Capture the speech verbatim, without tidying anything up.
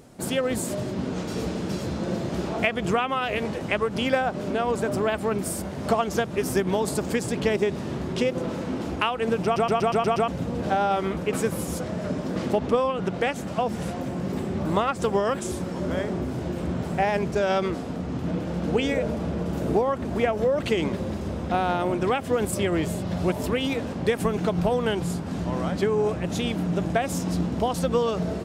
Series. Every drummer and every dealer knows that the reference concept is the most sophisticated kit out in the drum. drum, drum, drum, drum. Um, it's, it's for Pearl the best of masterworks, okay. And um, we work. We are working uh, in the reference series with three different components. All right. To achieve the best possible